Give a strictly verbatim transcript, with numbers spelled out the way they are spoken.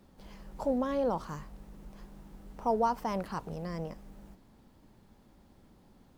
คงไม่หรอกค่ะเพราะว่าแฟนคลับนีน่าเนี่ย